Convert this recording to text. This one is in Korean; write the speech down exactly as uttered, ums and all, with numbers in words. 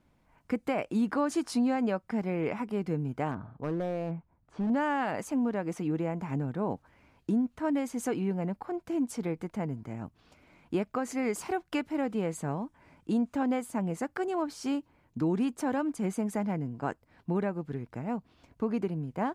그때 이것이 중요한 역할을 하게 됩니다. 원래 진화 생물학에서 유래한 단어로 인터넷에서 유행하는 콘텐츠를 뜻하는데요. 옛것을 새롭게 패러디해서 인터넷상에서 끊임없이 놀이처럼 재생산하는 것, 뭐라고 부를까요? 보기 드립니다.